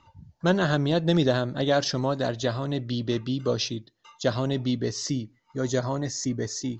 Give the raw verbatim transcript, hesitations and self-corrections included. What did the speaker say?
من اهمیت نمیدهم اگر شما در جهان بی به بی باشید، جهان بی به سی یا جهان سی به سی.